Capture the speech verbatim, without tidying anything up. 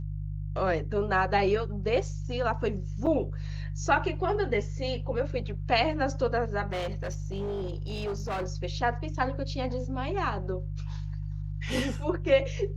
Olha, do nada, aí eu desci, lá foi vum. Só que quando eu desci, como eu fui de pernas todas abertas, assim, e os olhos fechados, pensaram que eu tinha desmaiado. Porque